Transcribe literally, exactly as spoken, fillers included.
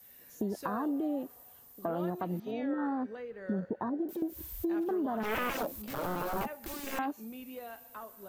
Si adik, kalau nyokap gue mah masih aja tuh simpen barang